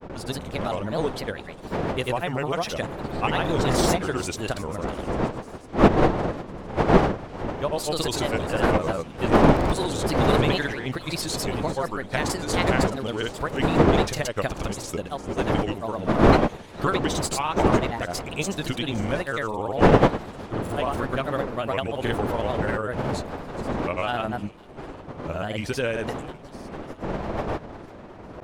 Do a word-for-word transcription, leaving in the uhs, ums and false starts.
Visit the Capital military. If I am Russia, I will censor this time over. You also said that also the major increases in corporate taxes and the big tech companies that help the people curbing stock tax, instituting Medicare for all, fight for government-run health care for all Americans. Um, uh, he said.